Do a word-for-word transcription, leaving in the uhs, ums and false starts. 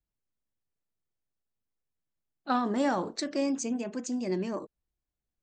嗯，没有，这跟景点不景点的没有